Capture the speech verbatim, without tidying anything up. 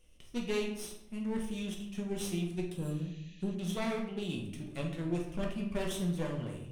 the gates and refused to receive the king, who desired leave to enter with twenty persons only.